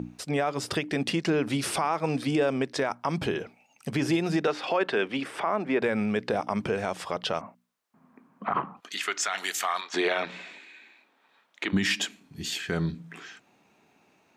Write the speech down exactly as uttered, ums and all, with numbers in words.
letzten Jahres trägt den Titel „Wie fahren wir mit der Ampel?“ Wie sehen Sie das heute? Wie fahren wir denn mit der Ampel, Herr Fratscher? Ach, ich würde sagen, wir fahren sehr gemischt. Ich ähm,